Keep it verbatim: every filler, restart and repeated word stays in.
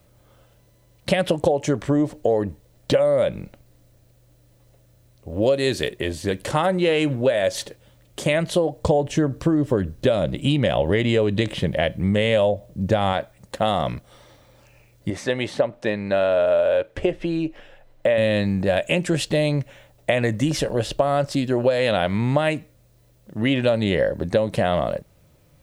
Cancel culture proof or done? What is it? Is it Kanye West cancel culture proof or done? Email radioaddiction at mail dot com. You send me something uh, piffy and uh, interesting and a decent response either way, and I might read it on the air, but don't count on it.